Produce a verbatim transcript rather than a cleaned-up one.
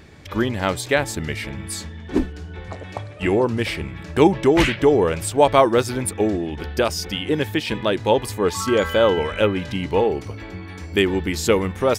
Greenhouse gas emissions. Your mission: go door to door and swap out residents' old, dusty, inefficient light bulbs for a C F L or L E D bulb. They will be so impressed